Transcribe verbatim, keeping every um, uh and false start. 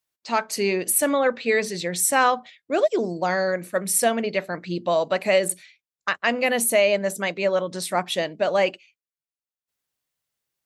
talk to similar peers as yourself, really learn from so many different people, because I'm going to say, and this might be a little disruption, but like